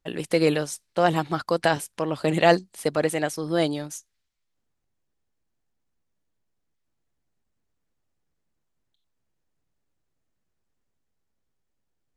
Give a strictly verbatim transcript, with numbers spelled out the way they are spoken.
Viste que los, todas las mascotas por lo general se parecen a sus dueños.